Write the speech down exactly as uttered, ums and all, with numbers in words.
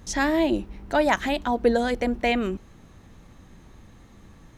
ใช่ก็อยากให้เอาไปเลยเต็มๆ